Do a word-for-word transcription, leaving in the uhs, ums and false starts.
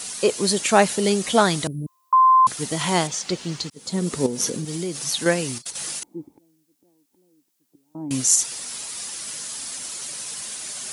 It was a trifle inclined on the with the hair sticking to the temples and the lids raised, displaying the dull blades of the eyes.